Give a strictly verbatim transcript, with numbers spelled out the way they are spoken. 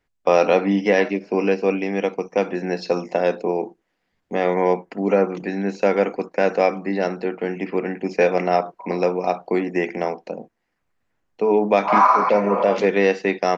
पर अभी क्या है कि सोलह सोलह मेरा खुद का बिजनेस चलता है, तो मैं वो पूरा बिजनेस अगर खुद का है तो आप भी जानते हो ट्वेंटी फोर इंटू सेवन आप मतलब आपको ही देखना होता है। तो बाकी छोटा मोटा फिर ऐसे काम